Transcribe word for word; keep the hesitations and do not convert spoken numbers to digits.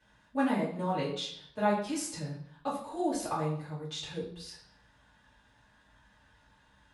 When I acknowledged that I kissed her, of course I encouraged hopes.